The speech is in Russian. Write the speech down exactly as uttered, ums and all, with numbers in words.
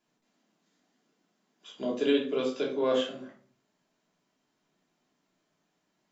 смотреть простоквашино